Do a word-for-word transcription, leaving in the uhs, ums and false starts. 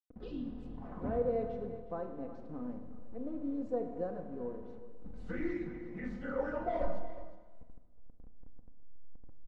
Try to actually fight next time, and maybe use that gun of yours. See? He's doing a monster!